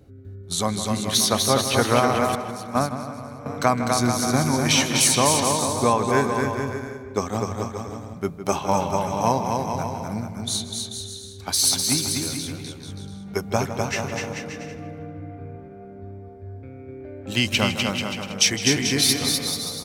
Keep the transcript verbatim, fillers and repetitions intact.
زانزیر سفر که رفت من غمزه زن و عشق ساز داده دارم به بهارها نموز تصویر به برداشت لیکن چه گریست